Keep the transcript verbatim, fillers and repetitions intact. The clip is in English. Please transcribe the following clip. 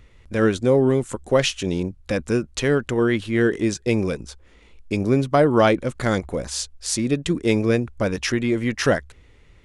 There is no room for questioning that the territory here is England's. England's by right of conquest, ceded to England by the Treaty of Utrecht.